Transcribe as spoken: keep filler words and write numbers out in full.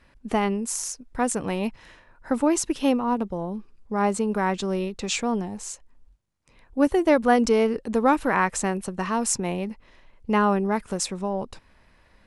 Thence, presently, her voice became audible, rising gradually to shrillness. With it there blended the rougher accents of the housemaid, now in reckless revolt.